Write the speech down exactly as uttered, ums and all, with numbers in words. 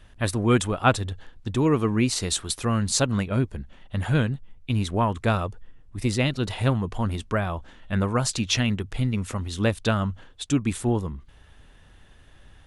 As the words were uttered, the door of a recess was thrown suddenly open, and Herne, in his wild garb, with his antlered helm upon his brow, and the rusty chain depending from his left arm, stood before them.